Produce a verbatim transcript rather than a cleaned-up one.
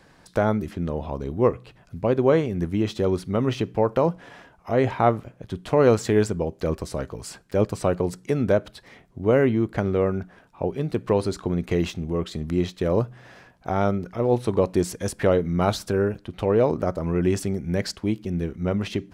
understand if you know how they work. And by the way, in the V H D L U's membership portal, I have a tutorial series about Delta Cycles, Delta Cycles in depth, where you can learn how inter-process communication works in V H D L. And I've also got this S P I master tutorial that I'm releasing next week in the membership